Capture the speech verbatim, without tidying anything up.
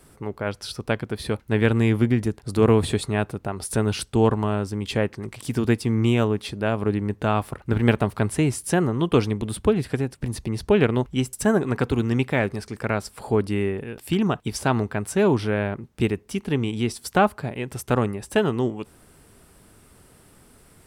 ну, кажется, что так это все, наверное, и выглядит. Здорово все снято, там, сцены шторма замечательные, какие-то вот эти мелочи, да, вроде метафор. Например, там в конце есть сцена, ну, тоже не буду спойлерить, хотя это, в принципе, не спойлер, но есть сцена, на которую намекают несколько раз в ходе фильма, и в самом конце уже перед титрами есть вставка, и это сторонняя сцена, ну, вот